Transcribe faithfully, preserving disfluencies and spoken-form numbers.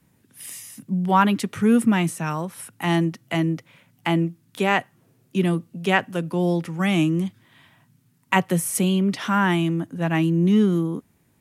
f- wanting to prove myself and and and get, you know, get the gold ring at the same time that I knew